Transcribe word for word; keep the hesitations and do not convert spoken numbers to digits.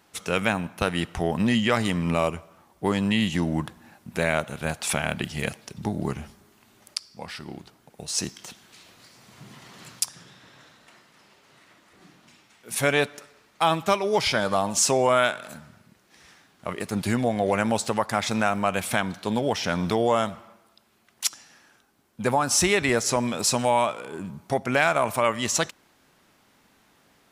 väntar vi på nya himlar och en ny jord där rättfärdighet bor. Varsågod och sitt. För ett antal år sedan, så jag vet inte hur många år, det måste vara kanske närmare femton år sedan, då det var en serie som, som var populär i alla fall av vissa